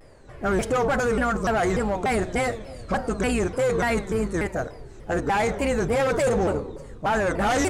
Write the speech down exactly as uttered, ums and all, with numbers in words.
ನಾವು ಇಷ್ಟಪಟ್ಟೋದು ನೋಡ್ತಾರೆ, ಐದು ಮುಖ ಇರುತ್ತೆ, ಹತ್ತು ಕೈ ಇರುತ್ತೆ, ಗಾಯತ್ರಿ ಅಂತ ಹೇಳ್ತಾರೆ. ಅದು ಗಾಯತ್ರಿ ಇದು ದೇವತೆ ಇರ್ಬೋದು. ಆದರೆ ಗಾಳಿ